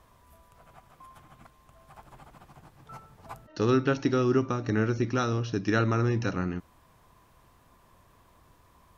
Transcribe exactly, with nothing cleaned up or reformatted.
Todo el plástico de Europa que no es reciclado se tira al mar Mediterráneo.